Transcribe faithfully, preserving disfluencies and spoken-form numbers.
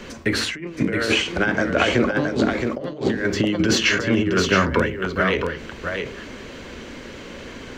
extremely bearish, and I, and I can and I can almost guarantee you this trend here is going to break, right? Right.